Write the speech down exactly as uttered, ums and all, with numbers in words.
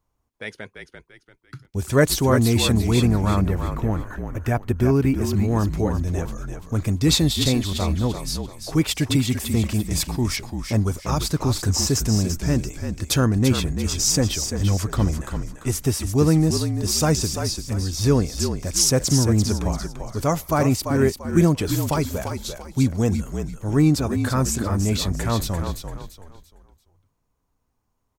Thanks, man. Thanks, man. Thanks, man. Thanks, man. With threats to our nation waiting around every corner, adaptability is more important than ever. When conditions change without notice, quick strategic thinking is crucial. And with obstacles consistently impending, determination is essential in overcoming them. It's this willingness, decisiveness, and resilience that sets Marines apart. With our fighting spirit, we don't just fight battles, we win them. Marines are the constant our nation counts on.